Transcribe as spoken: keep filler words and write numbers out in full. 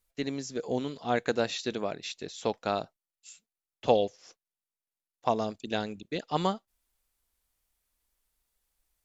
karakterimiz ve onun arkadaşları var işte Sokka, Toph falan filan gibi ama